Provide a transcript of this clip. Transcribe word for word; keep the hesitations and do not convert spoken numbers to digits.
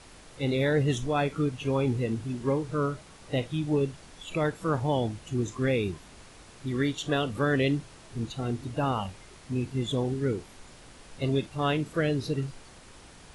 And ere his wife could join him, he wrote her that he would start for home to his grave. He reached Mount Vernon in time to die beneath his own roof, and with kind friends at his